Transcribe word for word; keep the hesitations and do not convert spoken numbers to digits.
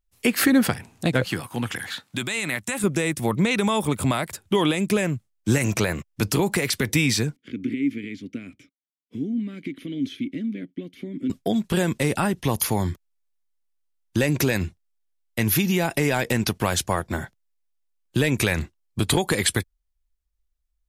Ik vind hem fijn. Dank Dankjewel, Conor Klerks. De B N R Tech Update wordt mede mogelijk gemaakt door Lenklen. Lenklen. Betrokken expertise. Gedreven resultaat. Hoe maak ik van ons VMware-platform een on-prem A I-platform? Lenklen. NVIDIA A I Enterprise Partner. Lenklen. Betrokken expertise.